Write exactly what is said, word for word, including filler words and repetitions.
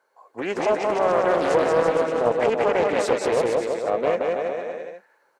리드하는 페이퍼를 있었어요. 그 다음에